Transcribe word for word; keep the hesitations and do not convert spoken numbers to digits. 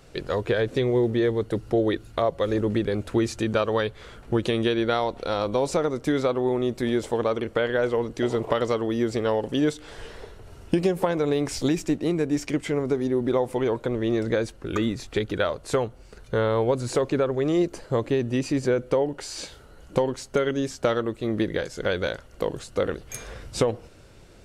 Okay, I think we'll be able to pull it up a little bit and twist it, that way we can get it out. Uh, those are the tools that we'll need to use for that repair, guys, all the tools and parts that we use in our videos. You can find the links listed in the description of the video below for your convenience, guys. Please check it out. So, uh, what's the socket that we need? Okay, this is a Torx, Torx thirty star looking bit, guys, right there, Torx thirty. So,